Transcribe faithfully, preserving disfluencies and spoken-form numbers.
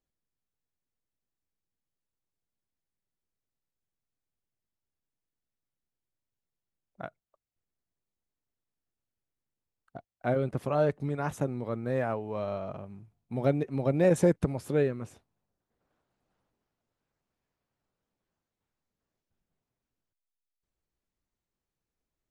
ايوه، انت في رايك مين احسن مغنيه او آه، مغني مغنيه ست مصريه مثلا؟